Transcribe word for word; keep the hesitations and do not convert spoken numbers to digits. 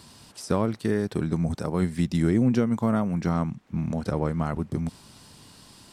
سال که تولید محتوای ویدیویی اونجا میکنم. اونجا هم محتوای مربوط به